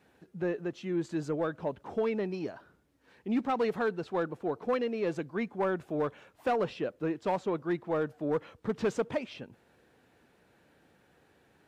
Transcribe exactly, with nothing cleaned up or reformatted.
that, that's used is a word called koinonia. And you probably have heard this word before. Koinonia is a Greek word for fellowship. It's also a Greek word for participation.